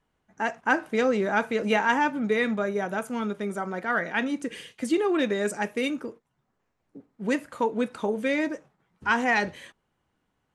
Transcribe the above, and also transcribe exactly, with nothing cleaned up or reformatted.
I, I feel you. I feel, yeah, I haven't been, but yeah, that's one of the things I'm like, all right, I need to, because you know what it is? I think with co with COVID, I had